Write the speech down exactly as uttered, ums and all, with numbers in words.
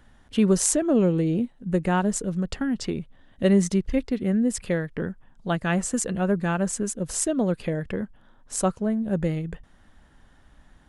She was similarly the goddess of maternity, and is depicted in this character, like Isis and other goddesses of similar character, suckling a babe.